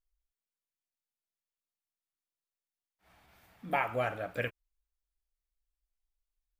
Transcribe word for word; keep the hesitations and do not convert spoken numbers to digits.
Ma guarda, per